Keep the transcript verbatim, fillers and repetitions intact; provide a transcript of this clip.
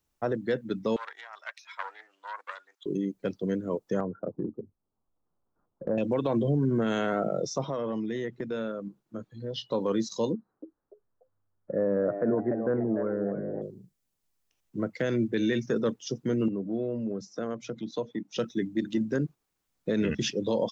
علي بجد بتدور ايه على الاكل حوالين النار بقى اللي انتوا ايه كلتوا منها وبتاع ومش عارف ايه وكده. آه برضه عندهم آه صحراء رمليه كده، ما فيهاش تضاريس خالص. آه حلوه حلوة جدا، جدا و ومكان بالليل تقدر تشوف منه النجوم والسماء بشكل صافي بشكل كبير جدا، لان مم. مفيش اضاءه